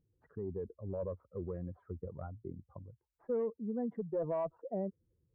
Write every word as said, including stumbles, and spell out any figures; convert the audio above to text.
created a lot of awareness for GitLab being public. So you mentioned DevOps, and